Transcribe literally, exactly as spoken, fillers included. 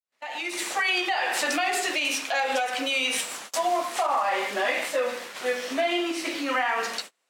that used free notes. So most of these um, guys can use four or five notes, so we're mainly sticking around